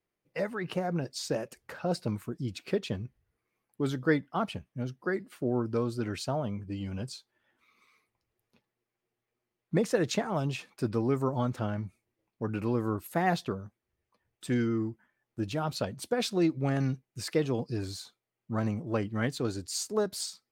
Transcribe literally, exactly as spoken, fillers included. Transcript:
every cabinet set custom for each kitchen was a great option. It was great for those that are selling the units. Makes it a challenge to deliver on time or to deliver faster to the job site, especially when the schedule is running late, right? So as it slips